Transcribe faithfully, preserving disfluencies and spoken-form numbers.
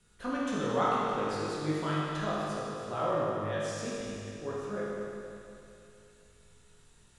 Coming to the rocky places, we find tufts of the flower known as sepia or thrift.